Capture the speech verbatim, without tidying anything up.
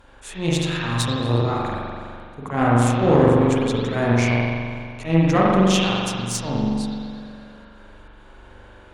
finished house of the lager, the ground floor of which was a dram shop, came drunken shouts and songs.